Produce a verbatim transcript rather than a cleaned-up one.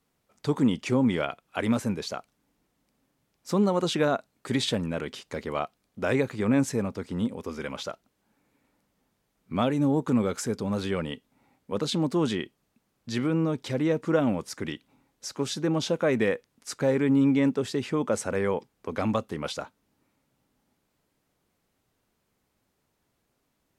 特に興味はありませんでした。そんな私がクリスチャンになるきっかけは大学よねん生の時に訪れました。周りの多くの学生と同じように、私も当時自分のキャリアプランを作り、少しでも社会で使える人間として評価されようと頑張っていました。